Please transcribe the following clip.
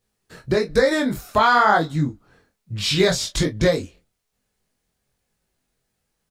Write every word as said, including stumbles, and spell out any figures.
They, they didn't fire you just today.